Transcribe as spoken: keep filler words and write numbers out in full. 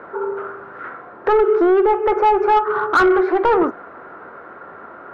তুমি কি দেখতে চাইছো আমি তো সেটাই বুঝতে